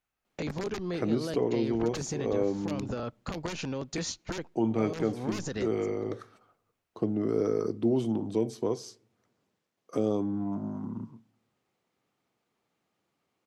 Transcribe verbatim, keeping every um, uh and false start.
A voter may elect a sowas, representative ähm, from the congressional district und halt ganz viel äh, äh, Dosen und sonst was. Ähm,